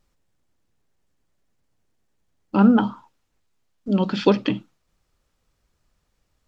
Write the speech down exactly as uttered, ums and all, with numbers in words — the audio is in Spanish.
Anda, no, qué fuerte.